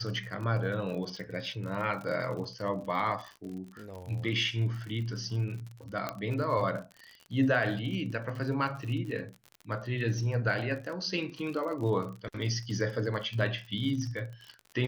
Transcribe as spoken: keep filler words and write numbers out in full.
de camarão, ostra gratinada, ostra ao bafo, Nossa. um peixinho frito, assim, dá, bem da hora. E dali dá pra fazer uma trilha, uma trilhazinha dali até o centrinho da lagoa. Também, se quiser fazer uma atividade física, tem